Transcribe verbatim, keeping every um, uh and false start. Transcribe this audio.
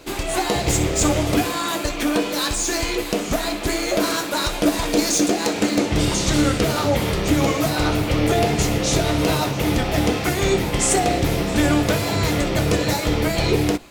Shut up, you make me say, little man, you're nothing like me.